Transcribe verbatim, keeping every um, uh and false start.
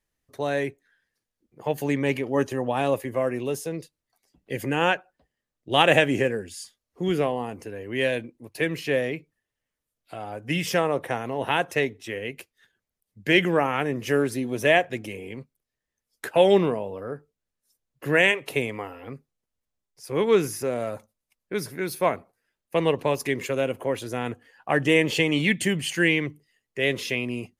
play. Hopefully make it worth your while if you've already listened. If not, a lot of heavy hitters. Who was all on today? We had well, Tim Shea, uh, the Sean O'Connell, Hot Take Jake, Big Ron in Jersey was at the game, Cone Roller, Grant came on. So it was uh, it was it was fun. Fun little post-game show. That, of course, is on our Dan Shaney YouTube stream, Dan Shaney